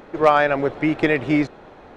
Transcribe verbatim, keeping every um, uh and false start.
Ryan, I'm with Beacon Adhesives.